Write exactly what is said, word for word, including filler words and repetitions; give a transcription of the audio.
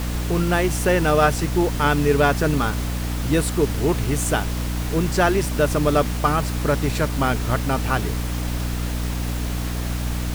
उन्नाइस सय नवासीको आम निर्वाचनमा यसको भोट हिस्सा उन्चालिस दशमलव पाँच प्रतिशतमा घट्न थाल्यो।